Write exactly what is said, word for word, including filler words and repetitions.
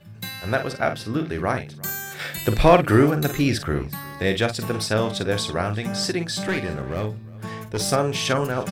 And that was absolutely right. The pod grew and the peas grew. They adjusted themselves to their surroundings, sitting straight in a row. The sun shone out